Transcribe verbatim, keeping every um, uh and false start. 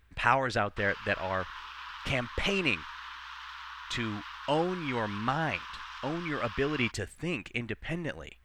powers out there that are campaigning to own your mind, own your ability to think independently.